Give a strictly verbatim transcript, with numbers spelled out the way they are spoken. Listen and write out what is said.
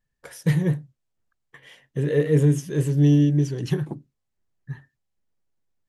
Ese, ese es, ese es mi, mi sueño.